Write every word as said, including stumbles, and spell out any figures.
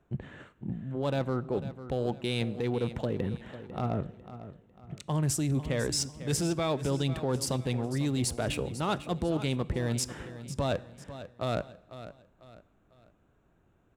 whatever bowl game they would have played in. Uh, honestly, who cares? This is about building towards something really special. Not a bowl game appearance, but uh,